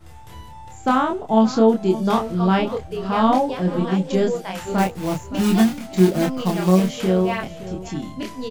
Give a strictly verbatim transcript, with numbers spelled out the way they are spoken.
Some also did not like how a religious site was given to a commercial entity.